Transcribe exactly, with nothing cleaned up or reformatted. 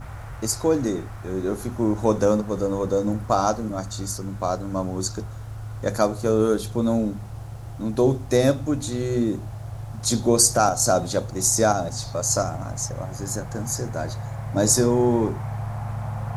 escolher. Eu, eu fico rodando, rodando, rodando, não paro no artista, não paro numa música. E acaba que eu, tipo, não, não dou o tempo de, de gostar, sabe? De apreciar, de passar, ah, sei lá, às vezes é até ansiedade. Mas eu,